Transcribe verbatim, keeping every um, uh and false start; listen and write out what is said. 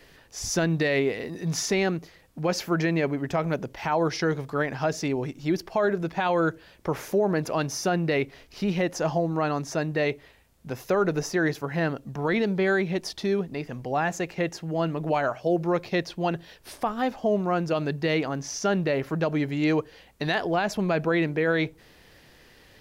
Sunday. And, and Sam, West Virginia, we were talking about the power stroke of Grant Hussey. Well, he, he was part of the power performance on Sunday. He hits a home run on Sunday, the third of the series for him. Braden Berry hits two. Nathan Blasek hits one. McGuire Holbrook hits one. Five home runs on the day on Sunday for W V U. And that last one by Braden Berry,